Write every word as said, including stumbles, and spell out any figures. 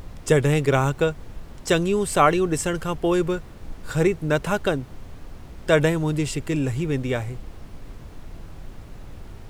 जॾहिं ग्राहक चङियूं साड़ियूं ॾिसण खां पोइ बि ख़रीद नथा कनि, तॾहिं मुंहिंजी शिकिलि लही वेंदी आहे।